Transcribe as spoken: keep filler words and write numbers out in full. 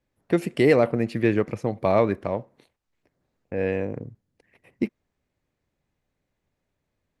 Que eu fiquei lá quando a gente viajou pra São Paulo e tal. E